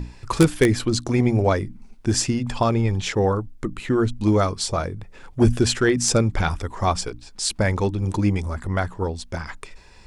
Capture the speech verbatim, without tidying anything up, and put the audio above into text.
The cliff face was gleaming white, the sea tawny inshore but purest blue outside, with the straight sun path across it, spangled and gleaming like a mackerel's back.